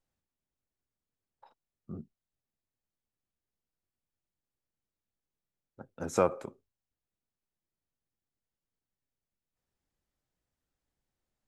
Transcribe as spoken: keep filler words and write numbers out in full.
Mm, esatto.